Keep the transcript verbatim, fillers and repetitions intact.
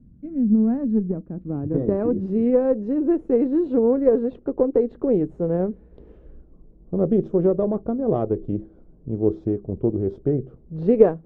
Mas não é, Gisele Carvalho? É, até isso. O dia dezesseis de julho, e a gente fica contente com isso, né? Ana Bits, vou já dar uma canelada aqui em você, com todo respeito. Diga.